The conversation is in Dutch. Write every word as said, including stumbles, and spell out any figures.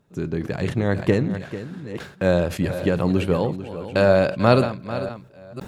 de, de, de eigenaar ken. Uh, via, via dan dus wel. Uh, maar dat,